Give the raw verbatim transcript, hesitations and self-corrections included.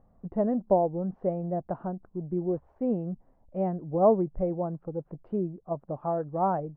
Lieutenant Baldwin, saying that the hunt would be worth seeing and well repay one for the fatigue of the hard ride.